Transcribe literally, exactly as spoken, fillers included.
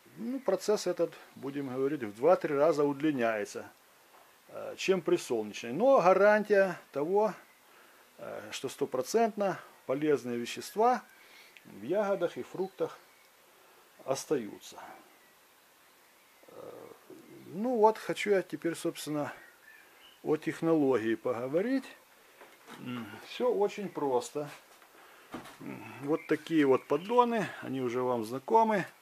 Ну, процесс этот, будем говорить, в два-три раза удлиняется, чем при солнечной. Но гарантия того, что стопроцентно полезные вещества в ягодах и фруктах остаются. Ну вот, хочу я теперь, собственно, о технологии поговорить. Все очень просто. Вот такие вот поддоны, они уже вам знакомы.